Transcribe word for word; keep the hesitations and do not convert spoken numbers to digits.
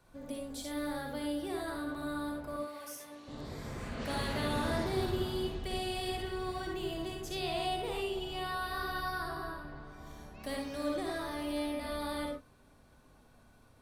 కన్నుల